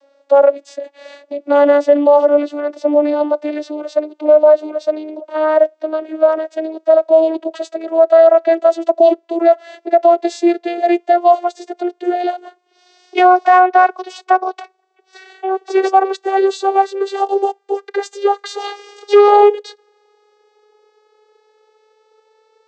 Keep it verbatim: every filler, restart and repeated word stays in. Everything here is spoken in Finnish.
tarvitsee. Nyt mä näen sen mahdollisuuden tässä moniammatillisuudessa niin tulevaisuudessa niin äärettömän hyvänä, että se niin täällä koulutuksestakin ruvetaan ja rakentaa sellaista kulttuuria, mikä toivottavasti siirtyy erittäin vahvasti sitten tuonne työelämään. Joo, tää on tarkoitus ja tavoite. Mutta siis varmasti tehdään jossain vaiheessa myös ihan oma podcast-jaksoa. Joo, nyt.